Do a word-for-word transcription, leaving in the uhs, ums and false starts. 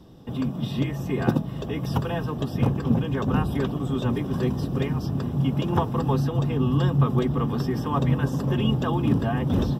De G C A Express Auto Center, um grande abraço e a todos os amigos da Express que tem uma promoção relâmpago aí para vocês. São apenas trinta unidades